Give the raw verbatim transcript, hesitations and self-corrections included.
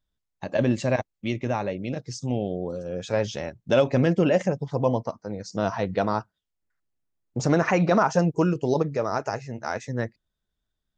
هتقابل شارع كبير كده على يمينك اسمه آه، شارع الجيران. ده لو كملته للاخر هتوصل بقى منطقه تانيه اسمها حي الجامعه. مسمينها حي الجامعه عشان كل طلاب الجامعات عايشين عايشين هناك.